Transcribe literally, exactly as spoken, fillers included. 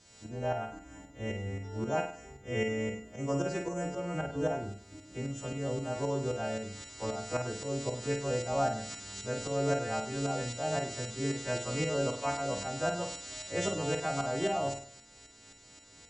la eh, vulgar, eh, encontrarse con un entorno natural, tiene un sonido de un arroyo la, por atrás de todo el complejo de cabañas, ver todo el verde, abrir la ventana y sentir el sonido de los pájaros cantando, eso nos deja maravillados.